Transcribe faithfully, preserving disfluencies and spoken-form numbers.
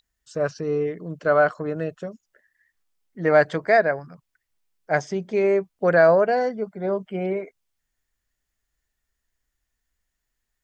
se hace un trabajo bien hecho, le va a chocar a uno. Así que por ahora yo creo que